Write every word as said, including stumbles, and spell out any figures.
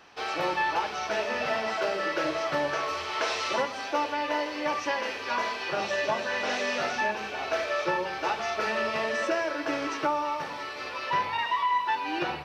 So patrzę na serdecznie, prosto mnie jacienka, prosto mnie jacienka, so patrzę